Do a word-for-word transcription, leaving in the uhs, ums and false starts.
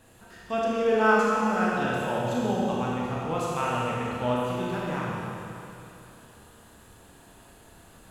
พอจะมีเวลาสักประมาณเอ่อสองชั่วโมงต่อวันนะครับเพราะว่าสปาเราเนี่ยเป็นคอร์สที่ค่อนข้างยาว